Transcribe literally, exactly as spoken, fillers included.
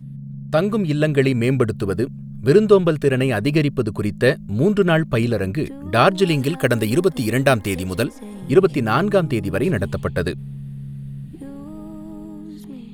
தங்கும் இல்லங்களை மேம்படுத்துவது, விருந்தோம்பல் திறனை அதிகரிப்பது குறித்த மூன்று நாள் பயிலரங்கு டார்ஜிலிங்கில் கடந்த இருபத்தி இரண்டாம் தேதி முதல் இருபத்தி நான்காம் தேதி வரை நடத்தப்பட்டது.